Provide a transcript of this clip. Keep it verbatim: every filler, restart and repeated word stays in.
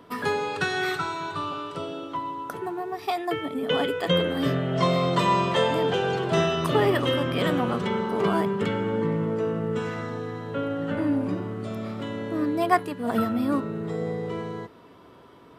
このまま変な風に終わりたくない。でも声をかけるのが怖い。うん、もうネガティブはやめよう。